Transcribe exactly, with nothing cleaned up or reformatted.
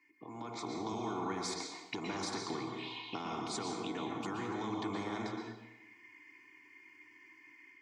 a much lower risk domestically. Um, so, you know, very low demand.